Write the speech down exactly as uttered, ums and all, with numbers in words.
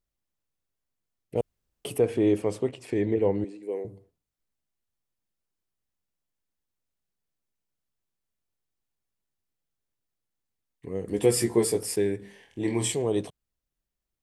Qui t'a fait, enfin, c'est quoi qui te fait aimer leur musique vraiment? Ouais. Mais toi, c'est quoi ça? C'est l'émotion, elle est trop.